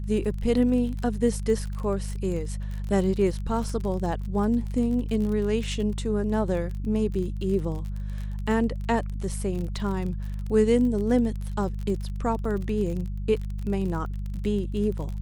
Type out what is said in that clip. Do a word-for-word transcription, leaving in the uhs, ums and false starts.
The epitome of this discourse is that it is possible that one thing in relation to another may be evil, and at the same time, within the limits of its proper being, it may not be evil.